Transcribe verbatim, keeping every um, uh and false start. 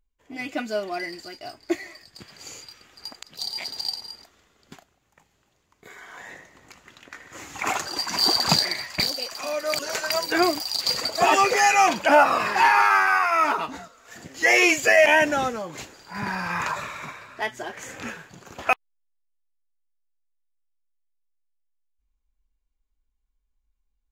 And then he comes out of the water and is like, oh. Okay. Oh no, let him down! Oh, look at him! Ah! Jesus! Hand on him! That sucks.